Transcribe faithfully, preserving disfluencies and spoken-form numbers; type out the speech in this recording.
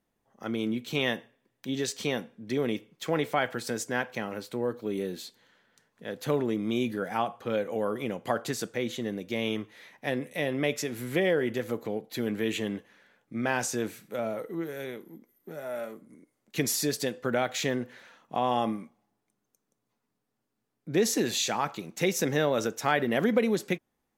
I mean, you can't, you just can't do any. twenty-five percent snap count historically is a totally meager output or, you know, participation in the game, and, and makes it very difficult to envision massive, uh, uh, consistent production. Um, this is shocking. Taysom Hill as a tight end. Everybody was picking